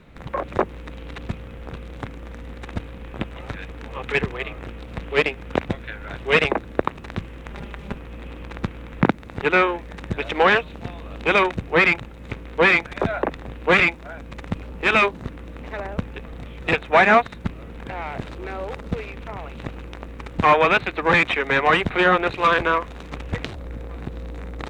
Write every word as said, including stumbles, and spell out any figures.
Operator waiting. Waiting. Okay, right. Waiting. Hello, Mister Moyes? Hello, waiting. Waiting. Waiting. Hello. Hello? It's White House? Uh, no. Who are you calling? Oh, well, this is the ranch here, ma'am. Are you clear on this line now?